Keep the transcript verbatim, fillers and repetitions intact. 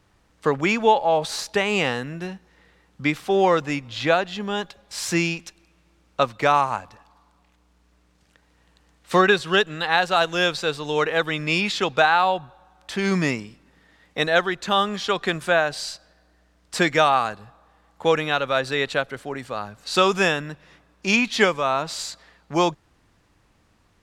For we will all stand before the judgment seat of God. For it is written, as I live, says the Lord, every knee shall bow to me, and every tongue shall confess to God. Quoting out of Isaiah chapter forty-five. So then, each of us will